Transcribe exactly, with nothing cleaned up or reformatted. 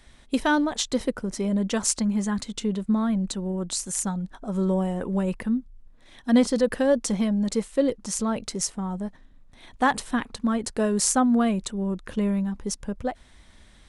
He found much difficulty in adjusting his attitude of mind towards the son of lawyer Wakem, and it had occurred to him that if Philip disliked his father, that fact might go some way toward clearing up his perplexity.